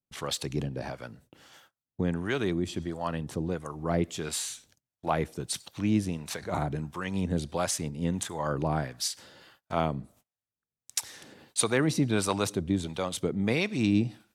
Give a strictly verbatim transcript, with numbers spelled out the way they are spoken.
for us to get into heaven, when really we should be wanting to live a righteous life that's pleasing to God and bringing his blessing into our lives. Um, so they received it as a list of do's and don'ts, but maybe